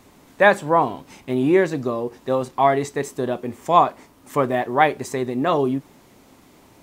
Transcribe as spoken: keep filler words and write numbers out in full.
That's wrong. And years ago, there was artists that stood up and fought for that right to say that, no, you